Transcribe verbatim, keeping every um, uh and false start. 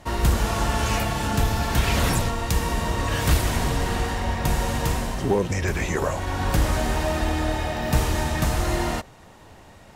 The world needed a hero.